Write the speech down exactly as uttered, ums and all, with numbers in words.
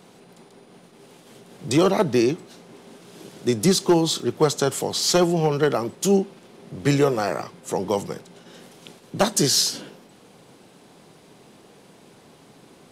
The other day, the discos requested for seven hundred two billion naira from government. That is